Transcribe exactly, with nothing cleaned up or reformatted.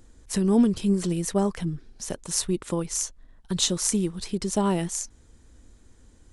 "So Norman Kingsley is welcome," said the sweet voice, "and shall see what he desires."